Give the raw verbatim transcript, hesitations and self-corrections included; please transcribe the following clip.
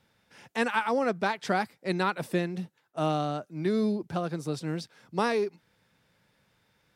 And I, I want to backtrack and not offend uh, new Pelicans listeners. My